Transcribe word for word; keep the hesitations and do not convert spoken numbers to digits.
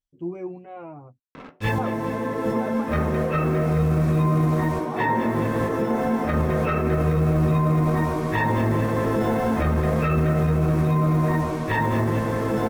tuve una, una, una temporada.